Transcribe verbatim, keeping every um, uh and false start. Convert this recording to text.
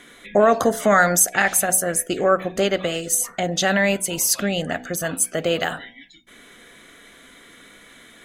Oracle Forms accesses the Oracle database and generates a screen that presents the data.